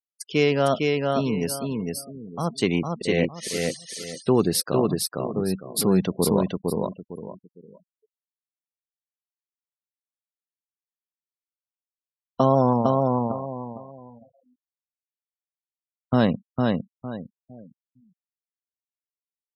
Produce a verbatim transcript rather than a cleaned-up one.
系がいいんです。いいんです。アーチェリーってどうですか？どうですか？そういうところは。そういうところは。ああ。はい、はい、はい。